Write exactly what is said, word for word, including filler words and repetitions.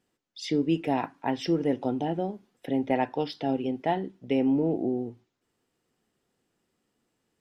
Se ubica al sur del condado, frente a la costa oriental de Muhu.